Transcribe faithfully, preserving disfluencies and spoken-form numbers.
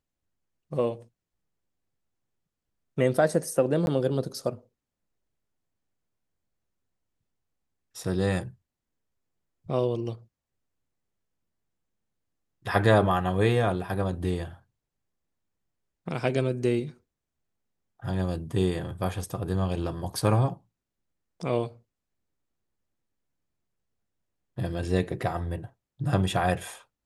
اه، ما ينفعش تستخدمها من غير ما تكسرها. سلام. اه والله. دي حاجة معنوية ولا حاجة مادية؟ على حاجة مادية. حاجة مادية، ما ينفعش استخدمها غير لما اكسرها. اه. يا مزاجك يا عمنا، لا مش عارف.